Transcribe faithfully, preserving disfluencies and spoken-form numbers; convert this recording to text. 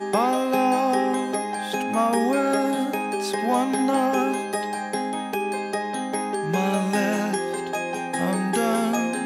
I lost my words one night, my left undone.